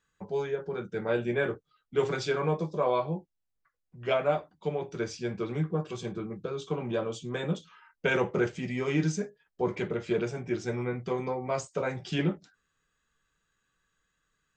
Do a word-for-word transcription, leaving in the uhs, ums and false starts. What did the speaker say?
no podía por el tema del dinero. Le ofrecieron otro trabajo, gana como trescientos mil, cuatrocientos mil pesos colombianos menos, pero prefirió irse porque prefiere sentirse en un entorno más tranquilo.